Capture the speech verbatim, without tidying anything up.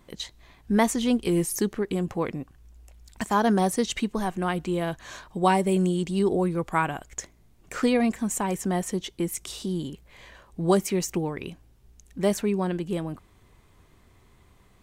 Messaging is super important. Without a message, people have no idea why they need you or your product. Clear and concise message is key. What's your story? That's where you want to begin. When